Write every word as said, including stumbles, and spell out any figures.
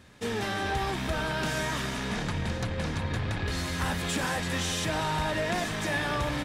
I've tried to shut it down.